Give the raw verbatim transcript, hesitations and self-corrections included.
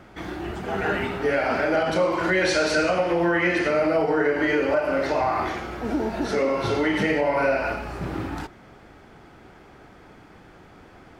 Yeah, and I told Chris, I said, I don't know where he is, but I know where he'll be at eleven o'clock. So, so we came on that.